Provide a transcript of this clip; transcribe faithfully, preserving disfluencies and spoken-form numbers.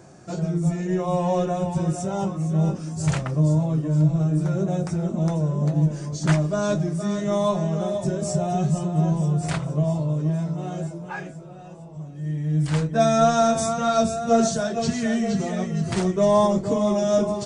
زیارت سر و سرای حضرت عالی شود زیارت سهم و سرای حضرت عالی ز دست دست و شکیبم خدا کند